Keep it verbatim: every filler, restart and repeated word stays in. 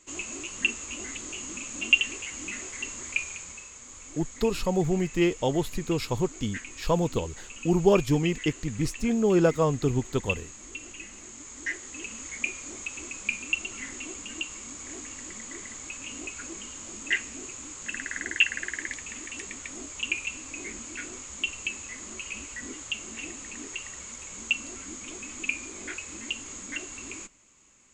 উত্তর সমভূমিতে অবস্থিত শহরটি সমতল, উর্বর জমির একটি বিস্তীর্ণ এলাকা অন্তর্ভুক্ত করে।